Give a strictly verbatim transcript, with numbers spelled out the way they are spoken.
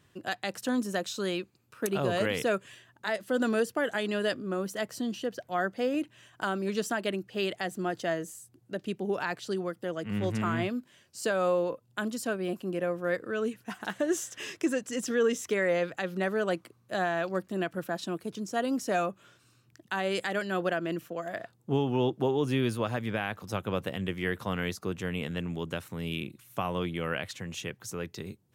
Uh, externs is actually pretty oh, good. Great. So I, for the most part, I know that most externships are paid. Um, you're just not getting paid as much as the people who actually work there like mm-hmm. full time. So I'm just hoping I can get over it really fast because it's it's really scary. I've I've never like uh, worked in a professional kitchen setting, so I, I don't know what I'm in for. Well, we'll what we'll do is we'll have you back. We'll talk about the end of your culinary school journey, and then we'll definitely follow your externship because I like to